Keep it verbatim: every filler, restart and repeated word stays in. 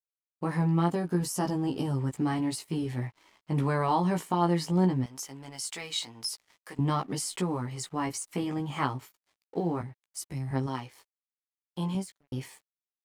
where her mother grew suddenly ill with miner's fever, and where all her father's liniments and ministrations could not restore his wife's failing health or spare her life. In his grief,